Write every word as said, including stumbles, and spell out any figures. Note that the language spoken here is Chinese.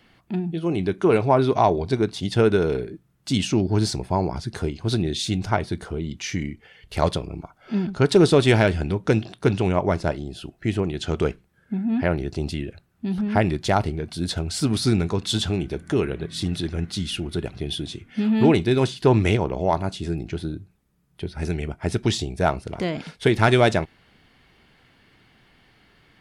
嗯，比如说你的个人化就是说啊，我这个骑车的技术或是什么方法是可以，或是你的心态是可以去调整的嘛。嗯，可是这个时候其实还有很多更更重要外在因素，譬如说你的车队，嗯，还有你的经纪人，嗯，还有你的家庭的支撑，是不是能够支撑你的个人的心智跟技术这两件事情。嗯，如果你这些东西都没有的话，那其实你就是就是还是没办法，还是不行这样子啦。对，所以他就在讲